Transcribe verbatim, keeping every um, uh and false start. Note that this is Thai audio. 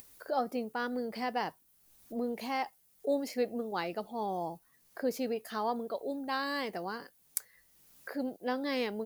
คือเอาจริงป้ามึงแค่แบบมึงแค่อุ้มชีวิตมึงไว้ก็พอคือชีวิตเขาอะมึงก็อุ้มได้แต่ว่าคือแล้วไงอะมึง